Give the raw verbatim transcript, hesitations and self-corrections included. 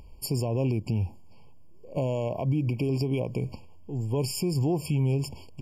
سے زیادہ لیتی ہیں, ابھی ڈیٹیل سے بھی آتے, ورسز وہ فیمیلز